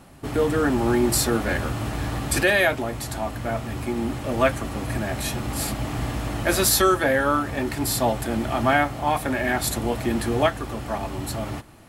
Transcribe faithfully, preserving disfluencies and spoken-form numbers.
Builder and marine surveyor. Today I'd like to talk about making electrical connections. As a surveyor and consultant, I'm often asked to look into electrical problems on